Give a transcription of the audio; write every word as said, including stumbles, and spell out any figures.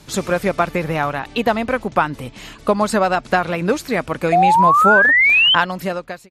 su precio a partir de ahora. Y también preocupante cómo se va a adaptar la industria, porque hoy mismo Ford ha anunciado casi